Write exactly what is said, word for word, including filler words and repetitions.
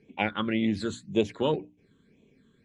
I, I'm going to use this this quote.